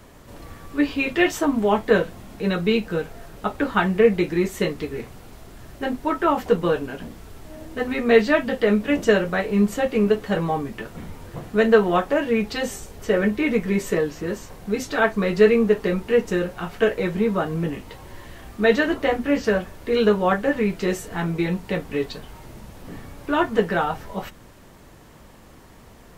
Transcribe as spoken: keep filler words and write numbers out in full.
We heated some water in a beaker up to one hundred degrees centigrade. Then put off the burner. Then we measured the temperature by inserting the thermometer. When the water reaches seventy degrees Celsius, we start measuring the temperature after every one minute. Measure the temperature till the water reaches ambient temperature. Plot the graph of